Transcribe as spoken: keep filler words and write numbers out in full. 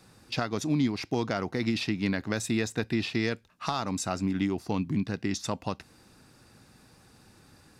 Az uniós polgárok egészségének veszélyeztetéséért háromszáz millió font büntetést szabhat.